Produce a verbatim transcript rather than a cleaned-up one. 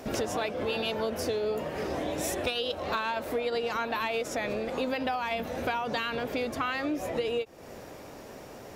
Just like being able to skate uh, freely on the ice, and even though I fell down a few times, the